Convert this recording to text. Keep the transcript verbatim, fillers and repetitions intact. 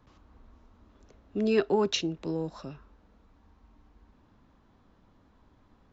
мне очень плохо